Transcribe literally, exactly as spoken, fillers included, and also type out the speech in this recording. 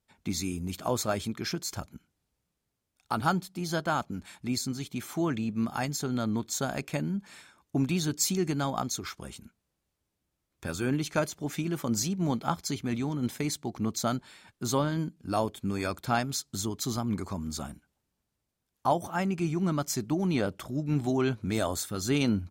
die sie nicht ausreichend geschützt hatten. Anhand dieser Daten ließen sich die Vorlieben einzelner Nutzer erkennen, um diese zielgenau anzusprechen. Persönlichkeitsprofile von siebenundachtzig Millionen Facebook-Nutzern sollen laut New York Times so zusammengekommen sein. Auch einige junge Mazedonier trugen wohl, mehr aus Versehen,